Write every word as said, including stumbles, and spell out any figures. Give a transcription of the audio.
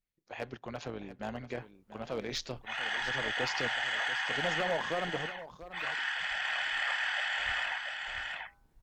بحب الكنافه بالمانجا، كنافه بالقشطه، كنافه بالكاستر. ففي ناس بقى مؤخرا بيحط